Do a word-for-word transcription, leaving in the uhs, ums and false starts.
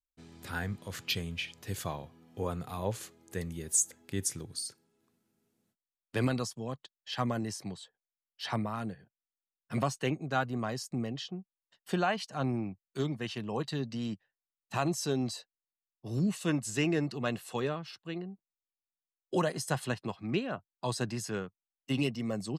Time of Change T V. Ohren auf, denn jetzt geht's los. Wenn man das Wort Schamanismus, Schamane, an was denken da die meisten Menschen? Vielleicht an irgendwelche Leute, die tanzend, rufend, singend um ein Feuer springen? Oder ist da vielleicht noch mehr, außer diese Dinge, die man so